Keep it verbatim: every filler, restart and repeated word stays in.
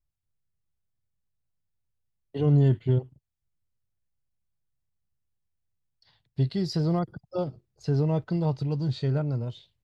İroni yapıyor. Peki sezon hakkında sezon hakkında hatırladığın şeyler neler?